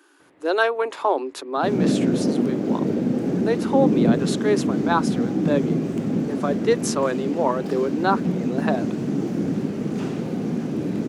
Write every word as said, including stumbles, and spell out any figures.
Then I went home to my mistress's wigwam, and they told me I disgraced my master with begging. If I did so any more, they would knock me in the head.